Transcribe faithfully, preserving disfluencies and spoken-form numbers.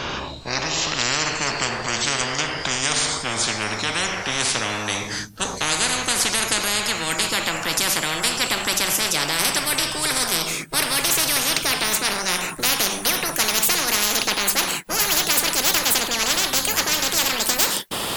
और टेम्परेचर हमने T S consider किया, टी एस सराउंडिंग। तो अगर हम कंसिडर कर रहे हैं कि बॉडी का टेम्परेचर सराउंडिंग के टेम्परेचर से ज़्यादा है तो बॉडी कूल होगी, और बॉडी से जो हीट का ट्रांसफर होगा that is due to convection हो रहा है हीट का ट्रांसफर, वो हम हीट ट्रांसफर की रेट हम कैसे लिखने वाले हैं, D Q upon D T अगर हम लिखेंगे